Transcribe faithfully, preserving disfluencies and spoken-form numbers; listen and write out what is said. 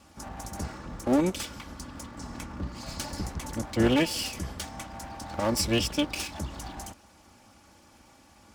Und natürlich, ganz wichtig,